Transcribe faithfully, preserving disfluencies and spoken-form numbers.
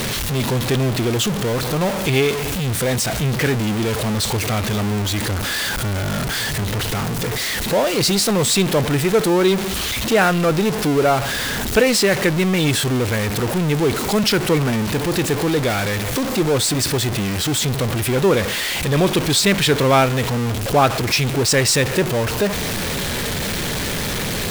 nei contenuti che lo supportano e influenza incredibile quando ascoltate la musica, eh, è importante. Poi esistono synth amplificatori che hanno addirittura prese acca di emme i sul retro, quindi voi concettualmente potete collegare tutti i vostri dispositivi sul synth amplificatore ed è molto più semplice trovarne con quattro, cinque, sei, sette porte